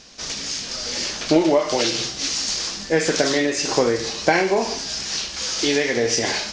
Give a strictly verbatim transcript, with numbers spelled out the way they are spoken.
Muy guapo él. Este también es hijo de Tango y de Grecia.